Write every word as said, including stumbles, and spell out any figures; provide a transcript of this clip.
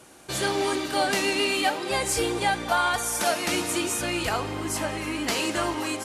像玩具有一千一百歲，只需有趣你都會。